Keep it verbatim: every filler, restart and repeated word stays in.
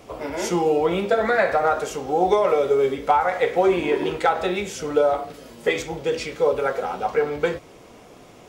mm-hmm. su internet, andate su Google dove vi pare e poi linkateli sul Facebook del Circolo della Grada. Apriamo un bel